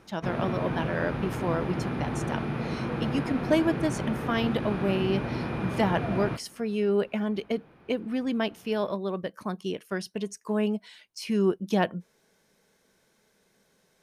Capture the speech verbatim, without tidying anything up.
each other a little better before we took that step. You can play with this and find a way that works for you, and it it really might feel a little bit clunky at first, but it's going to get